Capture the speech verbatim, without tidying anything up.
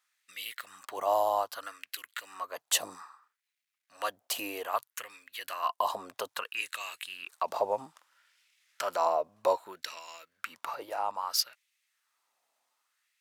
मेकं पुरातनं दुर्गम् अगच्छम्। मध्ये रात्रं यदा अहं तत्र एकाकी अभवम् तदा बहुधा बिभयामास।